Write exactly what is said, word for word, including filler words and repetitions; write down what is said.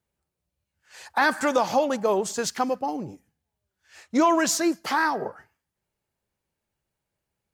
after the Holy Ghost has come upon you. You'll receive power.